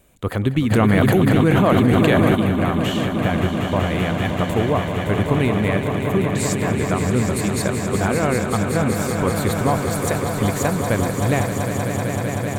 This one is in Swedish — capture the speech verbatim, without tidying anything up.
Då kan du bidra med oerhört mycket i en bransch där du bara är en etta, tvåa. För du kommer in med fullständigt annorlunda synsätt. Och det här har använts på ett systematiskt sätt. Till exempel läkare.